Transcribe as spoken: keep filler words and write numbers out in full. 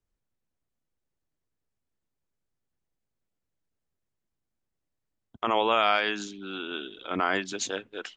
انا والله عايز انا عايز اسافر.